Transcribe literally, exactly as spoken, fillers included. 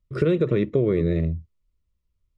그러니까 더 이뻐 보이네.